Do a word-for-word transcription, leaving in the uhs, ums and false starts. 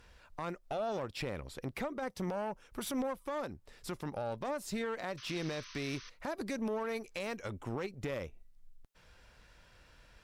on all our channels. And come back tomorrow for some more fun. So from all of us here at G M F B, have a good morning and a great day.